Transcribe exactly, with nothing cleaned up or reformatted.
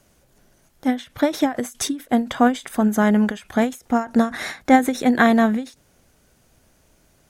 Der Sprecher ist tief enttäuscht von seinem Gesprächspartner, der sich in einer wichtigen